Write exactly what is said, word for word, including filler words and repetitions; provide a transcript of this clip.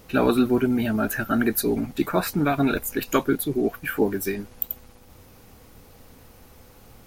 Klausel wurde mehrmals herangezogen, die Kosten waren letztlich doppelt so hoch wie vorgesehen.